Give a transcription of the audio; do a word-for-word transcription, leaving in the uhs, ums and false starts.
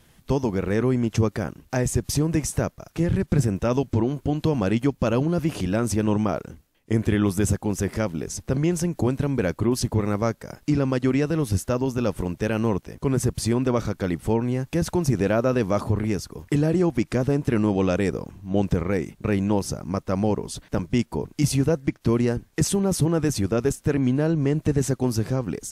Todo Guerrero y Michoacán, a excepción de Ixtapa, que es representado por un punto amarillo para una vigilancia normal. Entre los desaconsejables también se encuentran Veracruz y Cuernavaca, y la mayoría de los estados de la frontera norte, con excepción de Baja California, que es considerada de bajo riesgo. El área ubicada entre Nuevo Laredo, Monterrey, Reynosa, Matamoros, Tampico y Ciudad Victoria es una zona de ciudades terminalmente desaconsejables,